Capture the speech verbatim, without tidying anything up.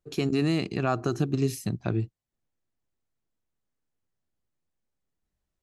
kendini rahatlatabilirsin tabii.